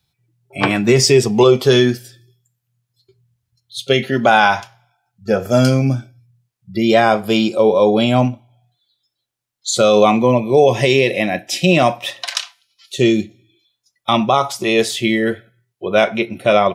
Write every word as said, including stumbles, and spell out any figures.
And this is a Bluetooth speaker by Divoom, D I V O O M. So I'm going to go ahead and attempt to unbox this here without getting cut out